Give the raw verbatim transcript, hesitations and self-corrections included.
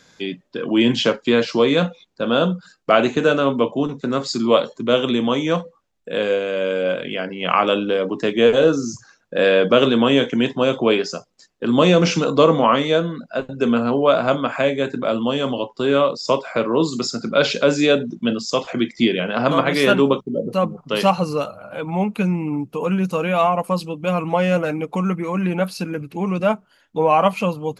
وينشف فيها شويه. تمام. بعد كده انا بكون في نفس الوقت بغلي ميه، آه يعني على البوتاجاز، آه بغلي ميه كميه ميه كويسه. الميه مش مقدار معين قد ما هو اهم حاجه تبقى الميه مغطيه سطح الرز، بس ما تبقاش ازيد من السطح بكتير، يعني اهم طب حاجه يا استنى، دوبك تبقى بس طب مغطيه. لحظة، ممكن تقول لي طريقة أعرف أظبط بيها المية؟ لأن كله بيقول لي نفس اللي بتقوله ده، ما بعرفش أظبطها.